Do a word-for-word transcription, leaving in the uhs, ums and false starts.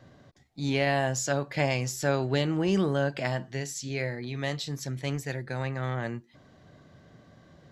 Yes, okay. So when we look at this year, you mentioned some things that are going on